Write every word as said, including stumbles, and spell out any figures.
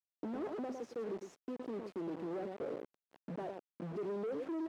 not necessarily speaking to me directly, but delivering